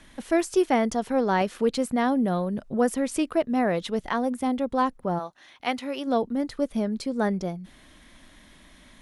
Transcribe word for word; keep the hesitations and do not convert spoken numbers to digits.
The first event of her life, which is now known, was her secret marriage with Alexander Blackwell and her elopement with him to London.